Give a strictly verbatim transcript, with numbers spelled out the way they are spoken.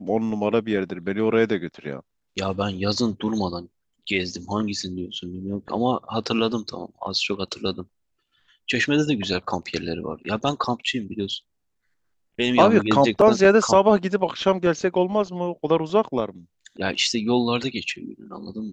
On numara bir yerdir. Beni oraya da götür ya. Ya ben yazın durmadan gezdim. Hangisini diyorsun bilmiyorum ama hatırladım, tamam. Az çok hatırladım. Çeşme'de de güzel kamp yerleri var. Ya ben kampçıyım biliyorsun. Benim yanıma Abi kamptan gelecekten ziyade kamp. sabah gidip akşam gelsek olmaz mı? O kadar uzaklar mı? Ya işte yollarda geçiyor günün, anladın mı?